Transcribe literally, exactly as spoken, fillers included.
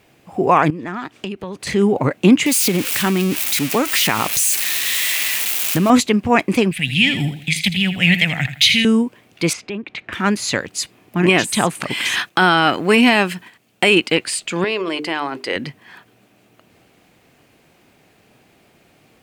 who are not able to or interested in coming to workshops, the most important thing for you is to be aware there are two distinct concerts. Why don't yes. you tell folks? Uh, we have eight extremely talented